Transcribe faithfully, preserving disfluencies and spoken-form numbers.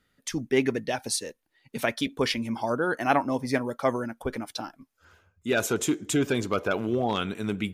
too big of a deficit if I keep pushing him harder. And I don't know if he's going to recover in a quick enough time. Yeah. So two, two things about that. One, in the